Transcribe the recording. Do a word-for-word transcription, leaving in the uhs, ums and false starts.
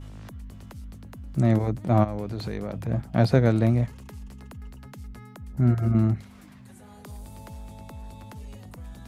नहीं वो, हाँ वो तो सही बात है, ऐसा कर लेंगे। हम्म हम्म।